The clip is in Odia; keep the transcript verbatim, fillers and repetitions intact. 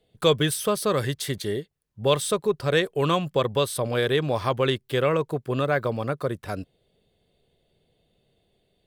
ଏକ ବିଶ୍ୱାସ ରହିଛି ଯେ ବର୍ଷକୁ ଥରେ ଓଣମ୍ ପର୍ବ ସମୟରେ ମହାବଳୀ କେରଳକୁ ପୁନରାଗମନ କରିଥାନ୍ତି ।